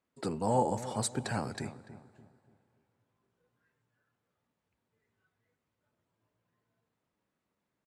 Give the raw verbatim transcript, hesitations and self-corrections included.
the law of hospitality.